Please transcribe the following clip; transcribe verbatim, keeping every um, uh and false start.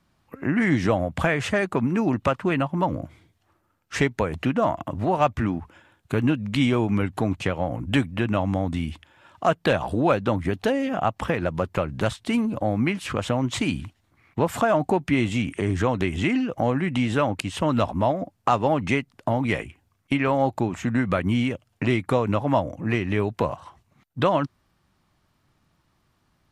Les gens prêchaient comme nous le patois normand. Je sais pas étonnant, vous rappelez que notre Guillaume le Conquérant, duc de Normandie, a été roi d'Angleterre après la bataille d'Hastings en mille soixante-six. Vos frères en Copiésie et Jean des Îles ont lu disant qu'ils sont normands avant d'être anglais. Ils ont encore su lui bannir les cas normands, les léopards. Dans le